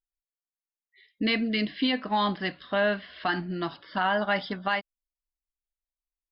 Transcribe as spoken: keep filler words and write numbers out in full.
Neben den vier Grandes Épreuves fanden noch zahlreiche weitere